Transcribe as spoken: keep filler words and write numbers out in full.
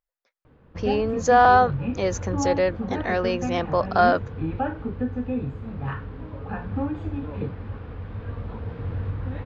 Pizza is considered an early example of